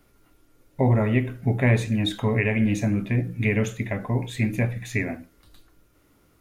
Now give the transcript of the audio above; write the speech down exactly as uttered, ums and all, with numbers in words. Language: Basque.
Obra horiek ukaezinezko eragina izan dute geroztikako zientzia fikzioan.